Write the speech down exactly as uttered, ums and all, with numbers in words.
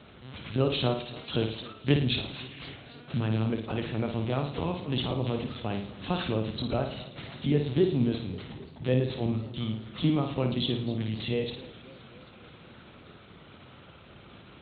Wirtschaft trifft Wissenschaft. Mein Name ist Alexander von Gersdorf und ich habe heute zwei Fachleute zu Gast, die es wissen müssen, wenn es um die klimafreundliche Mobilität